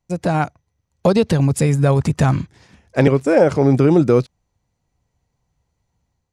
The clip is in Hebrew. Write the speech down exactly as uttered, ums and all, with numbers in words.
אז אתה עוד יותר מוצא הזדהות איתם. אני רוצה, אנחנו מדברים על דעות